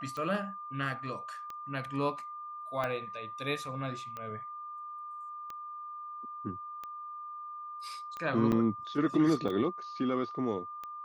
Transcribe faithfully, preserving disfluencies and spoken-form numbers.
pistola, una Glock. Una Glock cuarenta y tres o una diecinueve. Mm. Es que la Glock... Mm, ¿Sí recomiendas la Glock? ¿Sí la ves como